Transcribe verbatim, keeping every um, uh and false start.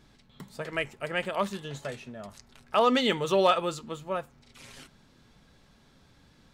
So I can make I can make an oxygen station now. Aluminium was all I was was what I